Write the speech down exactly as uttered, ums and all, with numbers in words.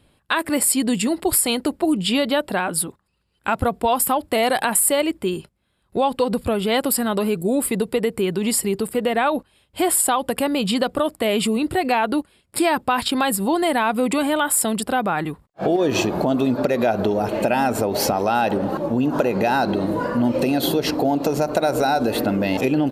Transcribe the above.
acrescido de um por cento por dia de atraso. A proposta altera a C L T. O autor do projeto, o senador Regufe, do P D T do Distrito Federal, ressalta que a medida protege o empregado, que é a parte mais vulnerável de uma relação de trabalho. Hoje, quando o empregador atrasa o salário, o empregado não tem as suas contas atrasadas também. Ele não